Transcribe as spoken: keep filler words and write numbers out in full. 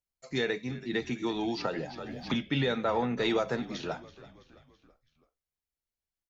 argazkiarekin irekiko dugu saila, pil-pilean dagoen gai baten isla.